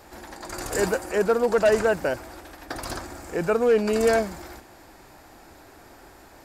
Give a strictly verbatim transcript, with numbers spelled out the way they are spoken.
इधर इधर नूं कटाई घट है, इधर नूं इन्नी है।